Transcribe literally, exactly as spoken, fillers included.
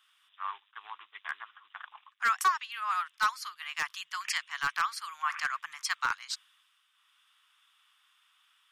ကျွန်တော်တို့ဒီပေါ်ဒီကလက်မထူကြပါဘူးအဲ့တော့စပြီးတော့တောင်းဆိုကြတဲ့ကဒီသုံးချက်ပဲလားတောင်းဆိုတော့ကကြတော့ဘယ်နှချက်ပါလဲ